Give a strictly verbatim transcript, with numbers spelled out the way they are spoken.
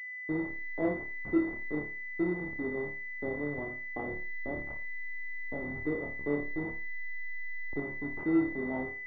two S six eight two zero seven one five X and date of birth is twenty-two July